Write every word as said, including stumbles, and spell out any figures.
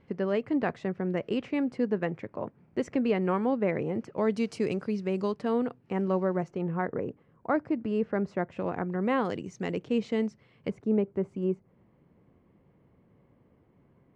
to delay conduction from the atrium to the ventricle. This can be a normal variant or due to increased vagal tone and lower resting heart rate, or it could be from structural abnormalities, medications, ischemic disease,